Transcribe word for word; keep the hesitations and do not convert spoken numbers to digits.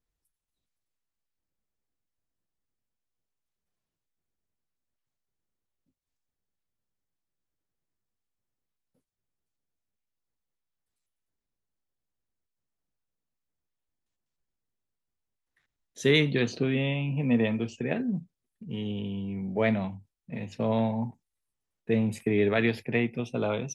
Sí, yo estudié ingeniería industrial y bueno, eso de inscribir varios créditos a la vez,